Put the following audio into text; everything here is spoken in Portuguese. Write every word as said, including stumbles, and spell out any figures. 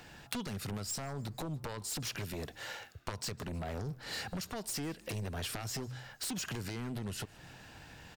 toda a informação de como pode subscrever. Pode ser por e-mail, mas pode ser, ainda mais fácil, subscrevendo no seu...